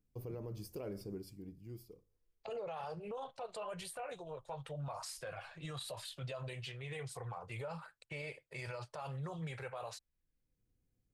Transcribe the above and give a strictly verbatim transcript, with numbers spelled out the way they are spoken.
fare la magistrale in cyber security, giusto? Allora, non tanto la magistrale come quanto un master. Io sto studiando ingegneria informatica che in realtà non mi prepara